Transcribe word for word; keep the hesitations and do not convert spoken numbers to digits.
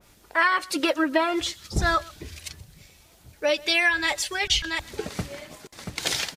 I have to get revenge, so right there on that switch, on that